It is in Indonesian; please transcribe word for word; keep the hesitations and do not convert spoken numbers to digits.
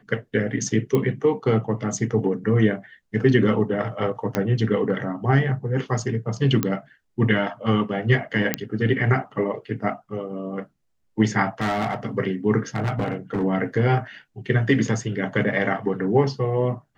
dari situ itu ke kota Situbondo ya, itu juga udah uh, kotanya juga udah ramai, aku lihat fasilitasnya juga udah uh, banyak kayak gitu, jadi enak kalau kita uh, wisata atau berlibur ke sana bareng keluarga, mungkin nanti bisa singgah ke daerah Bondowoso